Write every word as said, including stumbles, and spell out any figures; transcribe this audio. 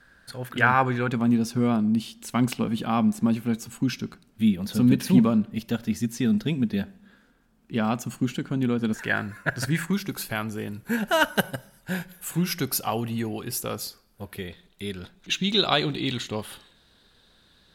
Ja, aber die Leute wollen, die das hören, nicht zwangsläufig abends, manche vielleicht zum Frühstück. Wie? Uns zum Mitfiebern. Ich dachte, ich sitze hier und trinke mit dir. Ja, zum Frühstück hören die Leute das gern. Das ist wie Frühstücksfernsehen. Frühstücksaudio ist das. Okay, edel. Spiegelei und Edelstoff.